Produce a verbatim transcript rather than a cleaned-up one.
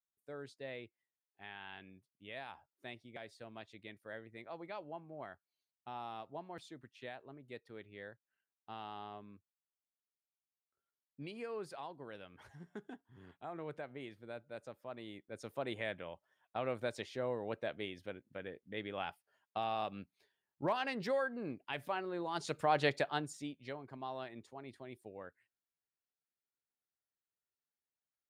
Thursday. And yeah, thank you guys so much again for everything. Oh, we got one more. Uh, one more super chat. Let me get to it here. Um, Neo's algorithm. I don't know what that means, but that that's a funny that's a funny handle. I don't know if that's a show or what that means, but but it made me laugh. Um, Ron and Jordan, I finally launched a project to unseat Joe and Kamala in twenty twenty-four.